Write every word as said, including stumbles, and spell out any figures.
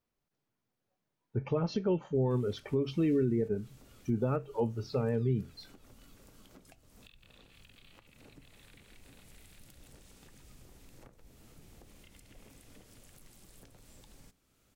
The classical form is closely related to that of the Siamese.